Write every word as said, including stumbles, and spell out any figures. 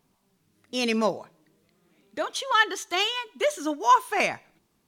anymore. Don't you understand? This is a warfare.